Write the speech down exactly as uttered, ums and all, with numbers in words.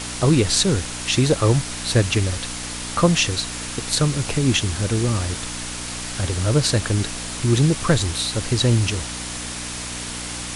"Oh yes, sir, she's at home," said Jeanette, conscious that some occasion had arrived, and in another second he was in the presence of his angel.